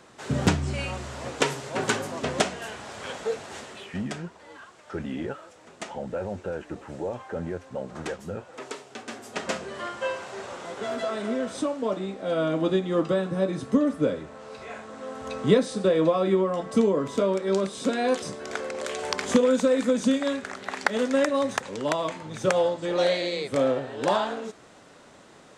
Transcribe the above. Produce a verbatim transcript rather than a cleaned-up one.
Suivre, Collier prend davantage de pouvoir qu'un lieutenant-gouverneur. I hear somebody uh, within your band had his birthday yesterday while you were on tour, so it was sad. Zullen we eens even zingen in het Nederlands? Lang zal die leven, lang.